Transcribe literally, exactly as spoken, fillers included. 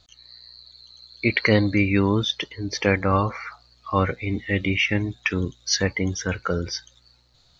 It can be used instead of or in addition to setting circles.